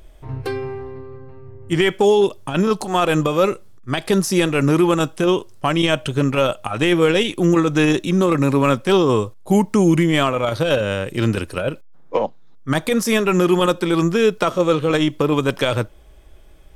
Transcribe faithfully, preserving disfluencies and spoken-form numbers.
இதேபோல் அனில்குமார் என்பவர் மெக்கன்சி என்ற நிறுவனத்தில் பணியாற்றுகின்ற அதேவேளை உங்களது இன்னொரு நிறுவனத்தில் கூட்டு உரிமையாளராக இருந்திருக்கிறார். மெக்கன்சி என்ற நிறுவனத்திலிருந்து தகவல்களை பெறுவதற்காக